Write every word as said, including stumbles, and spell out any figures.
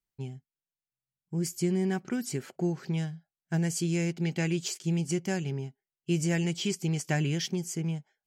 У стены напротив кухня. Она сияет металлическими деталями, идеально чистыми столешницами,